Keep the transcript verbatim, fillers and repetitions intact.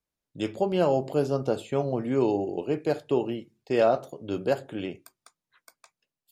Les premières représentations ont lieu au Repertory Theatre de Berkeley.